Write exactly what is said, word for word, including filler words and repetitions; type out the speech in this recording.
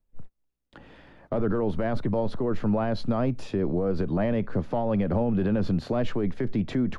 Other girls basketball scores from last night. It was Atlantic falling at home to Denison Schleswig fifty-two